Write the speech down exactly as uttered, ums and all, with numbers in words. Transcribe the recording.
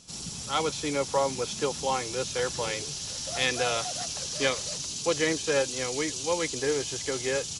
I would see no problem with still flying this airplane. And, uh, you know, what James said, you know, we what we can do is just go get